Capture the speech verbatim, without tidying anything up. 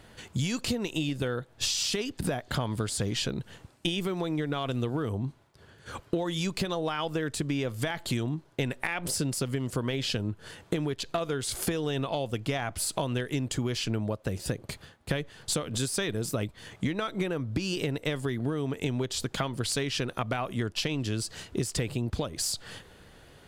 You can either shape that conversation even when you're not in the room, or you can allow there to be a vacuum, an absence of information in which others fill in all the gaps on their intuition and what they think. Okay. So just say it is like, you're not going to be in every room in which the conversation about your changes is taking place.